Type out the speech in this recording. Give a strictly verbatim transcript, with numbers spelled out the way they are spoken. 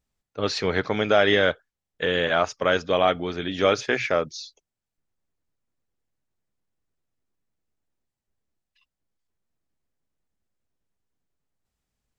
Então, assim, eu recomendaria é, as praias do Alagoas ali de olhos fechados.